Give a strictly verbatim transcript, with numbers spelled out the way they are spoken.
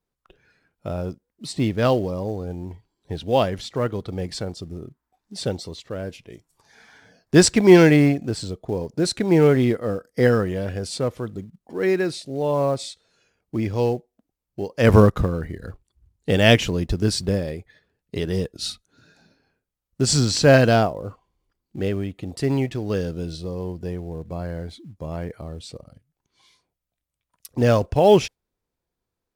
Uh, Steve Elwell and his wife struggle to make sense of the senseless tragedy. This community, this is a quote, this community or area has suffered the greatest loss we hope will ever occur here. And actually, to this day, it is. This is a sad hour. May we continue to live as though they were by our, by our side. Now, Paul